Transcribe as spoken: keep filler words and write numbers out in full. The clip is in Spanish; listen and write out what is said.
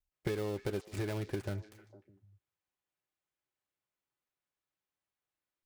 Pero, pero sí sería muy interesante.